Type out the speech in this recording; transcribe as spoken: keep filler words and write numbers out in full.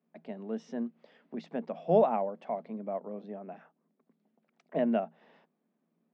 Again, listen. We spent the whole hour talking about Rosie on the and the